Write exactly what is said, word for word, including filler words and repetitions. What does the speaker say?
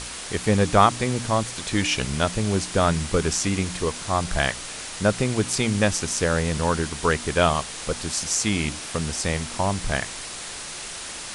If in adopting the Constitution nothing was done but acceding to a compact, nothing would seem necessary in order to break it up, but to secede from the same compact.